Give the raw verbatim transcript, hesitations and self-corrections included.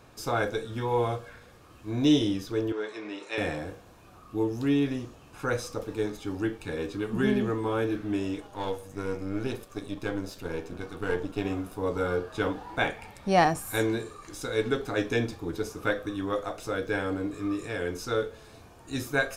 Side that your knees, when you were in the air, were really pressed up against your rib cage, and it really mm. reminded me of the lift that you demonstrated at the very beginning for the jump back. Yes. And so it looked identical, just the fact that you were upside down and in the air. And so is that